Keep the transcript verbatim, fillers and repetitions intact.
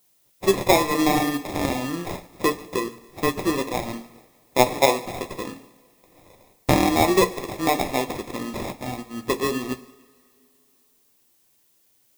He says a man earns fifty per kilogram for whole protein. And when I looked at some other whole proteins, um, the really